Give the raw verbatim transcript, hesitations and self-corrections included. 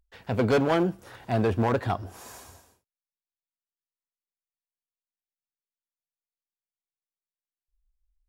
Have a good one, and there's more to come.